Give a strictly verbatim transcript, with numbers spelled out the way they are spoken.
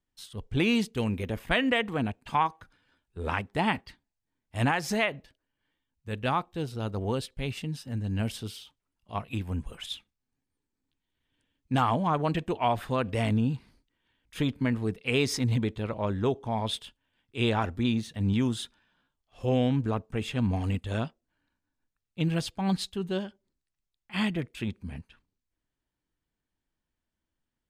So please don't get offended when I talk like that. And I said, the doctors are the worst patients and the nurses are even worse. Now, I wanted to offer Danny treatment with A C E inhibitor or low-cost A R Bs and use home blood pressure monitor in response to the added treatment.